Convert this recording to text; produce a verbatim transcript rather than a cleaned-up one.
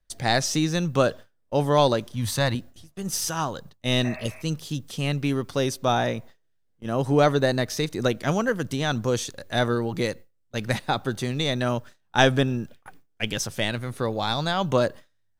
past season, but overall, like you said, he, he's been solid. And I think he can be replaced by, you know, whoever that next safety. Like, I wonder if a Deion Bush ever will get, like, that opportunity. I know I've been, I guess, a fan of him for a while now, but